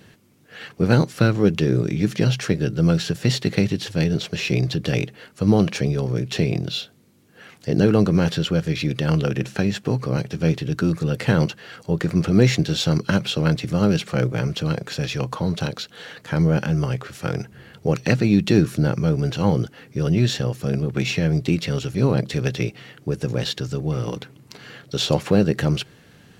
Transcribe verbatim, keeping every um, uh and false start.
Without further ado, you've just triggered the most sophisticated surveillance machine to date for monitoring your routines. It no longer matters whether you downloaded Facebook or activated a Google account or given permission to some apps or antivirus program to access your contacts, camera and microphone. Whatever you do from that moment on, your new cell phone will be sharing details of your activity with the rest of the world. The software that comes